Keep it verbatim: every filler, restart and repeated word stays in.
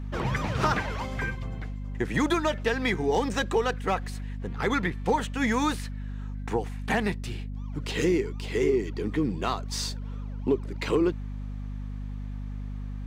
Ha! If you do not tell me who owns the cola trucks, then I will be forced to use profanity. Okay, okay, don't go nuts. Look, the cola...